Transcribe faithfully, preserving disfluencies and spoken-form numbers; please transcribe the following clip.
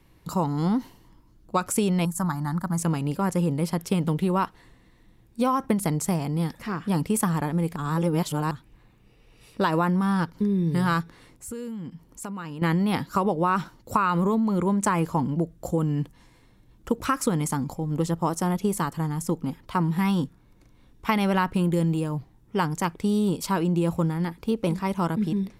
ของวัคซีนในสมัยนั้นกับในสมัยนี้ก็อาจจะเห็นได้ชัดเจนตรงที่ว่ายอดเป็นแสนๆเนี่ยอย่างที่สหรัฐอเมริกาเลยเวสต์ละหลายวันมากนะคะซึ่งสมัยนั้นเนี่ยเขาบอกว่าความร่วมมือร่วมใจของบุคคลทุกภาคส่วนในสังคมโดยเฉพาะเจ้าหน้าที่สาธารณสุขเนี่ยทำให้ภายในเวลาเพียงเดือนเดียวหลังจากที่ชาวอินเดียคนนั้นอะที่เป็นไข้ทรพิษ